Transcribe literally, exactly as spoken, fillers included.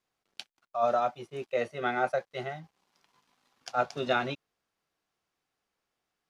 और आप इसे कैसे मंगा सकते हैं आप तो जान ही